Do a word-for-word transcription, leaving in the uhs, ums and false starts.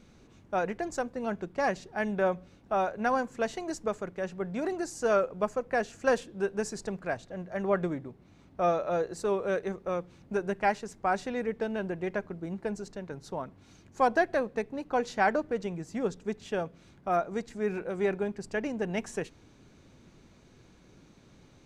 uh, return something onto cache, and uh, uh, now I am flushing this buffer cache, but during this uh, buffer cache flush the, the system crashed, and, and what do we do? Uh, uh, so uh, if uh, the, the cache is partially written and the data could be inconsistent and so on. For that a technique called shadow paging is used, which, uh, uh, which we, we are going to study in the next session.